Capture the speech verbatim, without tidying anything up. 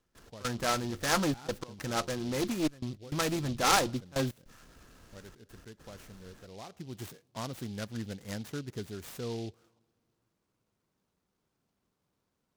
burnt down and your families get broken up, and maybe even you might even die because. Right, it's a big question that, that a lot of people just honestly never even answer because they're so